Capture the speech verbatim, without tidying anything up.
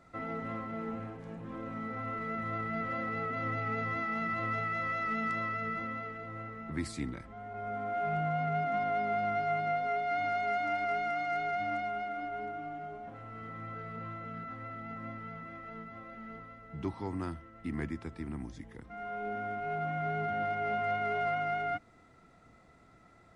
Visine. Duhovna i meditativna muzika.